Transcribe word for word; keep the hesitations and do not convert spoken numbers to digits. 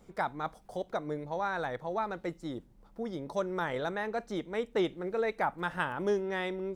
กลับมาคบกับมึงเพราะว่าอะไรเพราะว่ามันไปจีบผู้หญิงคนใหม่แล้วแม่งก็จีบไม่ติดมันก็เลยกลับมาหามึงไงมึง